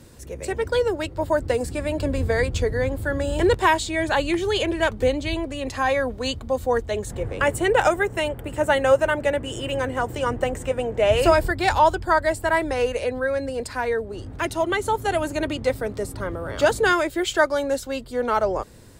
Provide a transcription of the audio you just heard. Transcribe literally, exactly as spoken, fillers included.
Typically, the week before Thanksgiving can be very triggering for me. In the past years, I usually ended up binging the entire week before Thanksgiving. I tend to overthink because I know that I'm going to be eating unhealthy on Thanksgiving Day, so I forget all the progress that I made and ruin the entire week. I told myself that it was going to be different this time around. Just know if you're struggling this week, you're not alone.